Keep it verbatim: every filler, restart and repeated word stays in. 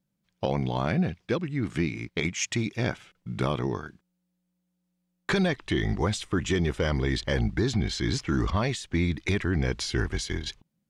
Online at W V H T F dot org. Connecting West Virginia families and businesses through high-speed internet services.